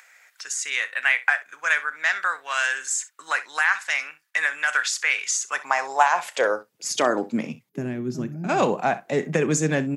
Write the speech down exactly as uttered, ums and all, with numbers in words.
to see it. And I, I what I remember was like laughing in another space. Like my laughter startled me. That I was like, oh, I, that it was in a